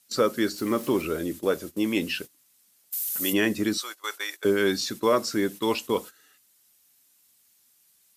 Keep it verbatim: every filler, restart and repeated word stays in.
соответственно, тоже они платят не меньше. Меня интересует в этой э, ситуации то, что